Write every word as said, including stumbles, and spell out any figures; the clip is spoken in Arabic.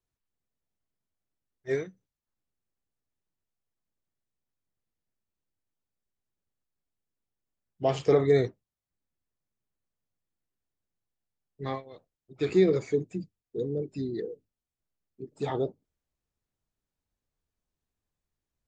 ايوه. ب عشرة آلاف جنيه. ما هو انت اكيد غفلتي، لان انت جبتي حاجات.